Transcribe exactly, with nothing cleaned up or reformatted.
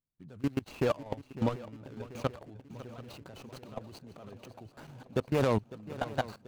dowiedzieć się o moim środku, może nam się kaszubskim, augustym parolczyku dopiero w latach